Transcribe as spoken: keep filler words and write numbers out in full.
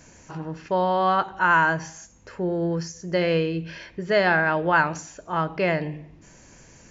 for us to stay there once again.